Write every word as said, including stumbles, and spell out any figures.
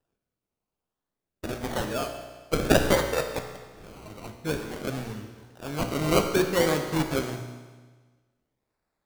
Yeah. I'm good. I'm not going to look this way on people.